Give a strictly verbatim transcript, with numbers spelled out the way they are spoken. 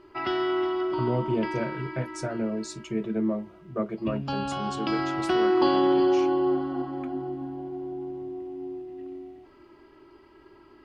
Amorbia d'Ezzano is situated among rugged mountains and has a rich historical heritage.